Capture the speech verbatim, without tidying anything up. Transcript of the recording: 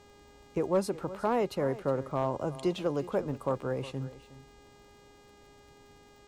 It was a proprietary protocol of Digital Equipment Corporation.